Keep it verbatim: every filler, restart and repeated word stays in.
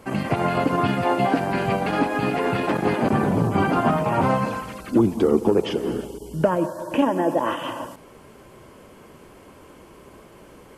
Winter Collection by Canada.